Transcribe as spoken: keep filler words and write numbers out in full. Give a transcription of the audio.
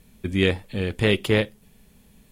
diye e, P K